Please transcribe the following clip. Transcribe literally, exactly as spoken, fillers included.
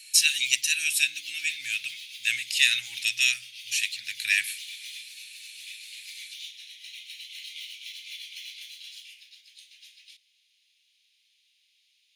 Mesela İngiltere üzerinde bunu bilmiyordum. Demek ki yani orada da bu şekilde grev.